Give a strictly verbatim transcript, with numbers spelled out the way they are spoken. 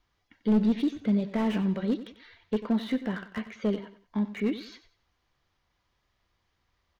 L'édifice d'un étage en briques est conçu par Axel Hampus.